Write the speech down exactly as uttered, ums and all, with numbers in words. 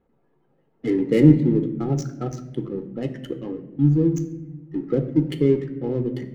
And then he would ask us to go back to our easels and replicate all the